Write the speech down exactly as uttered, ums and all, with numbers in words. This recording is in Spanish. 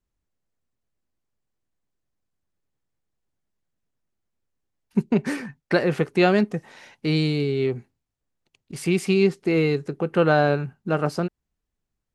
Cla- Efectivamente. Y, y sí, sí, este, te encuentro la, la razón.